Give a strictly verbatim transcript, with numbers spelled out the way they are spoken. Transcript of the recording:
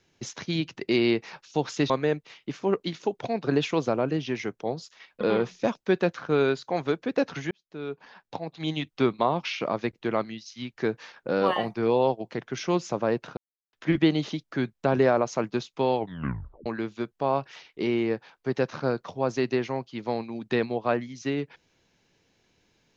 strict et forcer soi-même. Il faut, il faut prendre les choses à la légère, je pense. Euh, Mhm. faire peut-être euh, ce qu'on veut, peut-être juste euh, trente minutes de marche avec de la musique euh, en Ouais. dehors ou quelque chose. Ça va être plus bénéfique que d'aller à la salle de sport. On le veut pas et euh, peut-être euh, croiser des gens qui vont nous démoraliser.